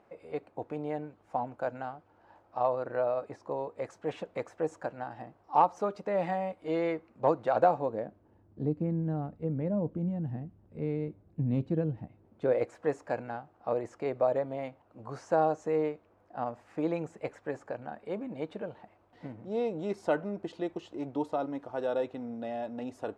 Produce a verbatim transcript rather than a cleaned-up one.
एक opinion form करना और इसको एक्सप्रेस एक्सप्रेस करना है। आप सोचते हैं ये बहुत ज़्यादा हो गया, लेकिन ये मेरा ओपिनियन है, ये नेचुरल है जो एक्सप्रेस करना और इसके बारे में गुस्सा से फीलिंग्स एक्सप्रेस करना, ये भी नेचुरल है। ये ये सडन पिछले कुछ एक दो साल में कहा जा रहा है कि नया नई सरकार